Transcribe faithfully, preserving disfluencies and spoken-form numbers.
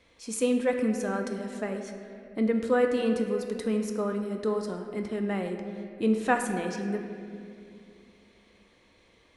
She seemed reconciled to her fate, and employed the intervals between scolding her daughter and her maid in fascinating the